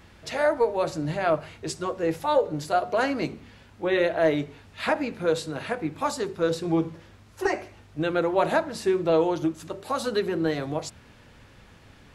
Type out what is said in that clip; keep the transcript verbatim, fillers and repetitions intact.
Terrible it was, and how it's not their fault, and start blaming. Where a happy person, a happy, positive person would flick. No matter what happens to them, they always look for the positive in there. And what's